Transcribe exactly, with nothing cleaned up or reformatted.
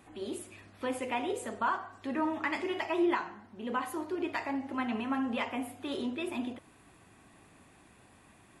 piece. First sekali sebab tudung anak tudung takkan hilang. Bila basuh tu dia takkan ke mana. Memang dia akan stay in place and kita